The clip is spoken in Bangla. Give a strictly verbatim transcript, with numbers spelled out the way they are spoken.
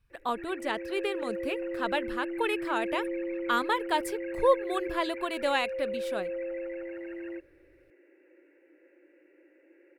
অটোর যাত্রীদের মধ্যে খাবার ভাগ করে খাওয়াটা আমার কাছে খুব মন ভালো করে দেওয়া একটা বিষয়।